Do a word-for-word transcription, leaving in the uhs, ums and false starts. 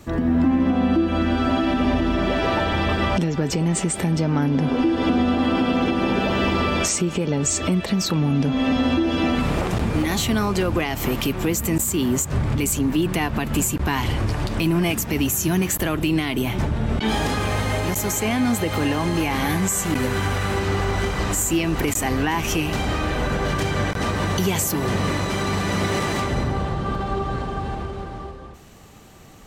Las ballenas están llamando. Síguelas, entra en su mundo. National Geographic y Pristine Seas les invita a participar en una expedición extraordinaria. Los océanos de Colombia han sido siempre salvaje y azul.